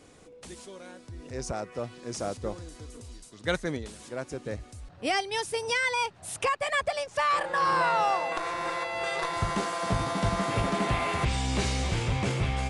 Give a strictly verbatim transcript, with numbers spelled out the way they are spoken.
Decorati. Esatto, esatto. Grazie mille. Grazie a te. E al mio segnale, scatenate l'inferno!